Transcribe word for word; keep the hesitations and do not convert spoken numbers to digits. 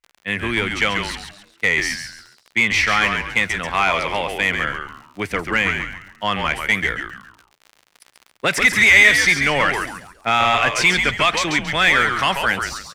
and in Julio Jones' case, be enshrined in Canton, Ohio as a Hall of Famer with a ring on my finger. Let's get to the A F C North. Uh, a team that the Bucs will be playing, or a conference,